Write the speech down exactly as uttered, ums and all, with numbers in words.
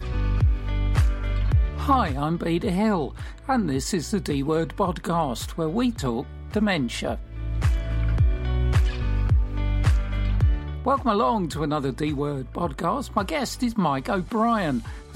Hi, I'm Beda Hill, and this is the D-Word podcast, where we talk dementia. Welcome along to another D-Word podcast. My guest is Mike O'Brien,